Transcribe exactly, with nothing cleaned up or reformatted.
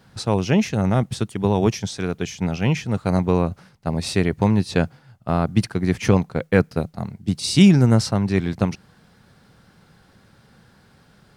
писала женщина, она, по сути, была очень сосредоточена на женщинах. Она была там из серии, помните, «Бить как девчонка» — это там бить сильно на самом деле, или там